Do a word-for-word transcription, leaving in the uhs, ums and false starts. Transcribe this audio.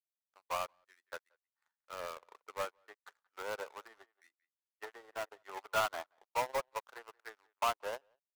ਤੋਂ ਬਾਅਦ ਜਿਹੜੀ ਸਾਡੀ ਉਸ ਤੋਂ ਬਾਅਦ ਸਿੱਖ ਲਹਿਰ ਹੈ ਉਹਦੇ ਵਿੱਚ ਵੀ ਜਿਹੜੇ ਇਹਨਾਂ ਦਾ ਯੋਗਦਾਨ ਹੈ ਉਹ ਬਹੁਤ ਵੱਖਰੇ ਵੱਖਰੇ ਰੂਪਾਂ 'ਚ ਹੈ।